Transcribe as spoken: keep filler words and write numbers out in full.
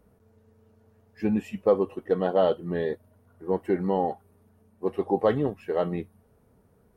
Je ne suis pas votre camarade, mais, éventuellement, votre compagnon, cher ami.